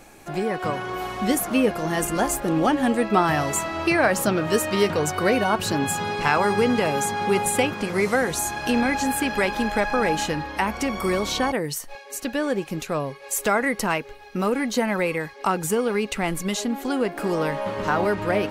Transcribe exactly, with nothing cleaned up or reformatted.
Vehicle. This vehicle has less than one hundred miles. Here are some of this vehicle's great options: power windows with safety reverse, emergency braking preparation, active grille shutters, stability control, starter type, motor generator, auxiliary transmission fluid cooler, power brakes.